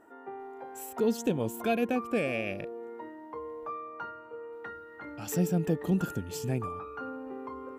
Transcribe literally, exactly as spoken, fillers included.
少しでも好かれたくて。浅井さんってコンタクトにしないの？